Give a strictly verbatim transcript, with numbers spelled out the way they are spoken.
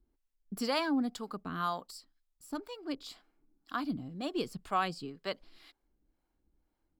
Today I want to talk about something which, I don't know, maybe it surprised you, but